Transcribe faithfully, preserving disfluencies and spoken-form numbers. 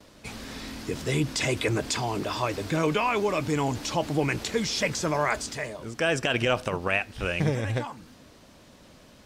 If they'd taken the time to hide the gold, I would have been on top of them in two shakes of a rat's tail. This guy's got to get off the rat thing. Here they come.